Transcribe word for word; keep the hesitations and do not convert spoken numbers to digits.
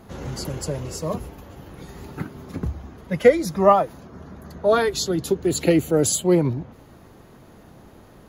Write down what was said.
I'm just going to turn this off. The key's great. I actually took this key for a swim